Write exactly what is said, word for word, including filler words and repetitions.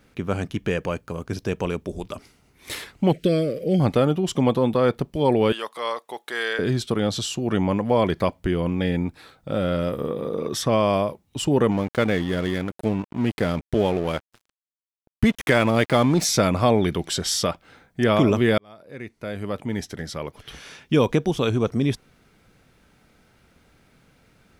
vähän kipeä paikka, vaikka sitä ei paljon puhuta. Mutta onhan tämä nyt uskomatonta, että puolue, joka kokee historiansa suurimman vaalitappion, niin ää, saa suuremman kädenjäljen kuin mikään puolue pitkään aikaan missään hallituksessa ja Kyllä. vielä erittäin hyvät ministerin salkut. Joo, Kepu sai hyvät ministerin.